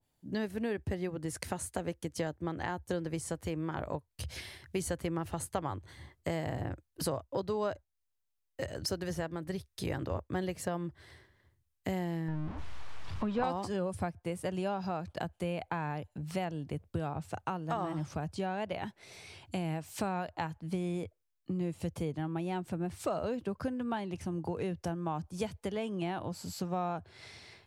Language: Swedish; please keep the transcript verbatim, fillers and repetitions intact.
Nu, för nu är det periodisk fasta, vilket gör att man äter under vissa timmar och vissa timmar fastar man. Eh, så, och då, eh, så det vill säga att man dricker ju ändå. Men liksom... Eh, och jag ja. tror faktiskt, eller jag har hört att det är väldigt bra för alla ja. människor att göra det. Eh, för att vi... nu för tiden, om man jämför med förr, då kunde man liksom gå utan mat jättelänge och så, så var